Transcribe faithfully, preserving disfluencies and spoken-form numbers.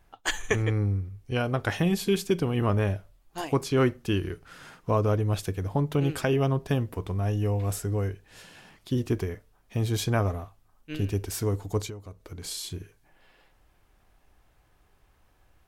うん、いやなんか編集してても今ね、はい、心地よいっていうワードありましたけど、本当に会話のテンポと内容がすごい聞いてて、編集しながら聞いててすごい心地よかったですし、